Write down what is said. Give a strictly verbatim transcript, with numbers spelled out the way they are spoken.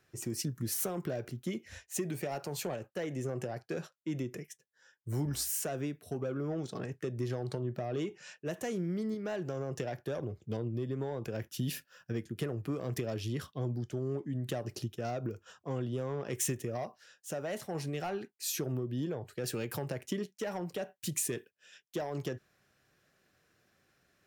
et c'est aussi le plus simple à appliquer, c'est de faire attention à la taille des interacteurs et des textes. Vous le savez probablement, vous en avez peut-être déjà entendu parler, la taille minimale d'un interacteur, donc d'un élément interactif avec lequel on peut interagir, un bouton, une carte cliquable, un lien, et cetera. Ça va être en général sur mobile, en tout cas sur écran tactile, quarante-quatre pixels. quarante-quatre